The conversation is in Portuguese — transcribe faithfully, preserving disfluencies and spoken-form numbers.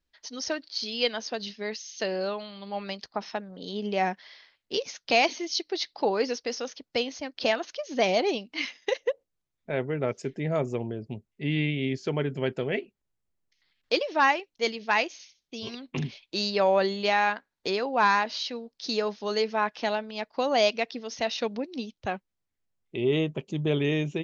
no seu dia, na sua diversão, no momento com a família. E esquece esse tipo de coisa, as pessoas que pensem o que elas quiserem. É verdade, você tem razão mesmo. E seu marido vai também? Ele vai, ele vai sim. E olha, eu acho que eu vou levar aquela minha colega que você achou bonita. Eita, que beleza,